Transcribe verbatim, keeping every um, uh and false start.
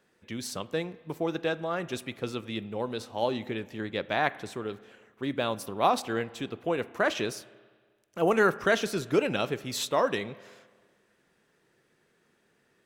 do something before the deadline just because of the enormous haul you could in theory get back to sort of rebalance the roster. And to the point of Precious, I wonder if Precious is good enough if he's starting